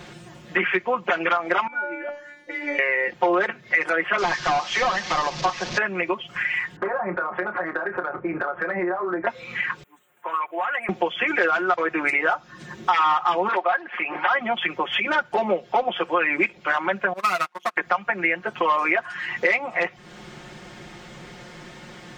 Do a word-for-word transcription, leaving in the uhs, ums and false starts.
dificulta en gran, gran medida eh, poder eh, realizar las excavaciones para los pases técnicos de las instalaciones sanitarias y las instalaciones hidráulicas, con lo cual es imposible dar la habitabilidad a, a un local sin baño, sin cocina. ¿Cómo, cómo se puede vivir? Realmente es una de las cosas que están pendientes todavía en este